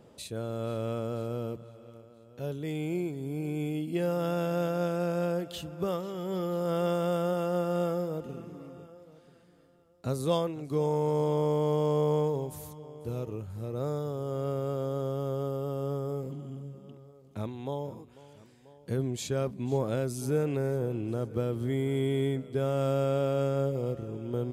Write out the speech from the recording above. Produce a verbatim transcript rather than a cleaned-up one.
شب علی اکبر از آن گفت در حرم، اما امشب مؤذن نبوی در